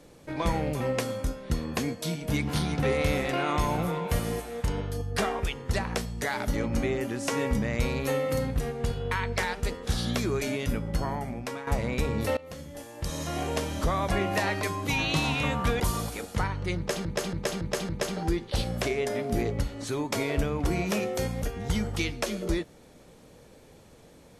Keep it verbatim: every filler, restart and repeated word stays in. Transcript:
And keep you keeping on. Call me doc, I'm your medicine man. I got the cure in the palm of my hand. Call me Doctor Feel Good. If I can do, do, do, do, do it, you can do it. So can we. You can do it.